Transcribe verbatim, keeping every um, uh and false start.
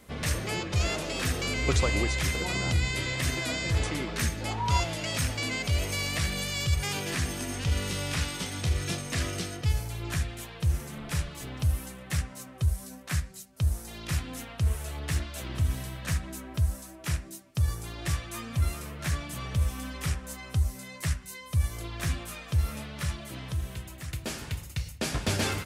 Looks like whiskey, but it's not. Tea.